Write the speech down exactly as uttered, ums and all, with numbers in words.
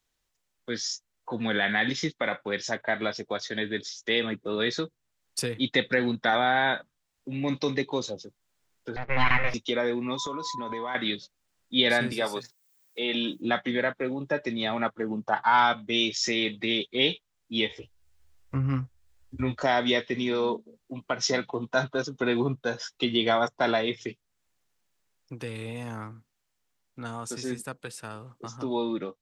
pues como el análisis para poder sacar las ecuaciones del sistema y todo eso, Sí. y te preguntaba un montón de cosas. Entonces, no era ni siquiera de uno solo, sino de varios. Y eran, Sí, sí, sí. digamos, el, la primera pregunta tenía una pregunta A, B, C, D, E y F. Ujú. Nunca había tenido un parcial con tantas preguntas que llegaba hasta la F. Damn. No, sí, sí Entonces está pesado. Ajá. estuvo duro.